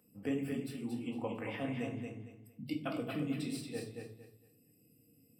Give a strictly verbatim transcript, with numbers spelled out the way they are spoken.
benefit you in comprehending the opportunities that